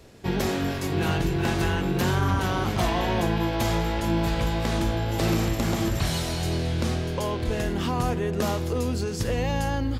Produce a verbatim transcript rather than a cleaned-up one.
Na na na na oh. Open-hearted love oozes in.